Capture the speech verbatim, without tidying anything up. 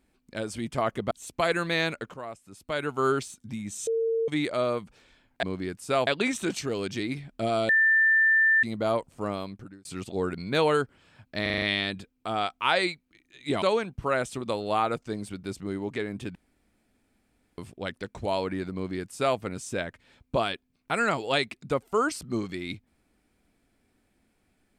as we talk about Spider-Man Across the Spider-Verse, the movie of the movie itself, at least a trilogy, uh, about from producers Lord and Miller. And uh, I, you know, so impressed with a lot of things with this movie. We'll get into of like the quality of the movie itself in a sec, but I don't know, like the first movie,